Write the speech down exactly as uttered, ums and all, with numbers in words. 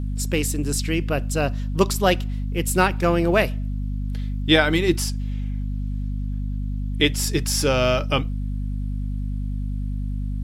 space industry, but uh, looks like it's not going away. Yeah, I mean, it's it's it's uh, um,